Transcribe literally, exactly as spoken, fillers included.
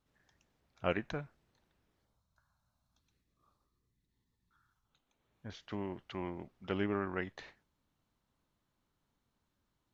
Ahorita es tu, tu delivery rate.